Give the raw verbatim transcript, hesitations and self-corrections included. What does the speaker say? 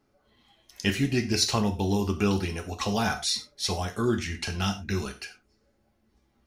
If you dig this tunnel below the building, it will collapse, so I urge you to not do it.